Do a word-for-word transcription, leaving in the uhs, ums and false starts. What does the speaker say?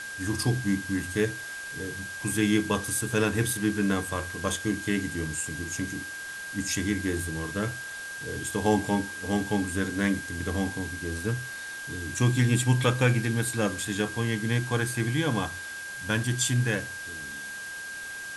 Çok büyük bir ülke. E, kuzeyi, batısı falan hepsi birbirinden farklı. Başka ülkeye gidiyormuşsun gibi. Çünkü üç şehir gezdim orada. E, işte Hong Kong, Hong Kong üzerinden gittim. Bir de Hong Kong'u gezdim. E, çok ilginç. Mutlaka gidilmesi lazım. İşte Japonya, Güney Kore seviliyor ama bence Çin de